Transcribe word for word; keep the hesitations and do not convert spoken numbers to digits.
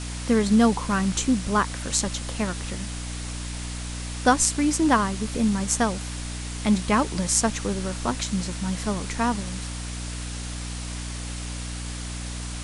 There is no crime too black for such a character. Thus reasoned I within myself, and doubtless such were the reflections of my fellow travelers.